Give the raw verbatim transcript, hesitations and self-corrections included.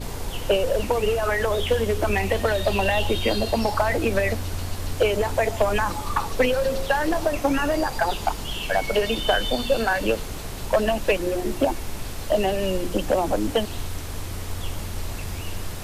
Eh, él podría haberlo hecho directamente, pero él tomó la decisión de convocar y ver eh, las personas, priorizar la persona de la casa, para priorizar funcionarios con experiencia en el sistema penitenciario.